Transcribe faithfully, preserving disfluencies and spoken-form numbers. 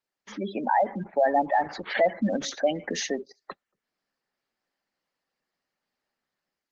Mich im Alpenvorland anzutreffen und streng geschützt.